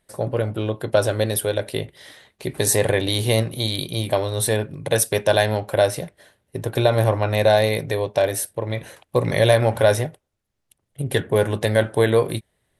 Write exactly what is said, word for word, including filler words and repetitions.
como por ejemplo lo que pasa en Venezuela, que, que pues se reeligen y, y, digamos no se respeta la democracia. Siento que la mejor manera de, de votar es por, me- por medio de la democracia, en que el poder lo tenga el pueblo